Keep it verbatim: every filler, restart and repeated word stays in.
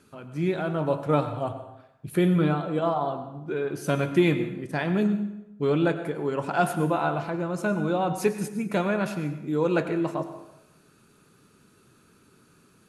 دي انا بكرهها. الفيلم يقعد سنتين يتعمل ويقول لك، ويروح قافله بقى على حاجه مثلا، ويقعد ست سنين كمان عشان يقول لك ايه اللي حصل.